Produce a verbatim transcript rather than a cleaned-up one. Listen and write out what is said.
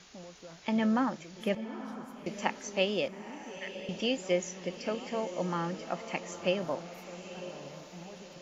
An amount given to taxpayers reduces the total amount of tax payable.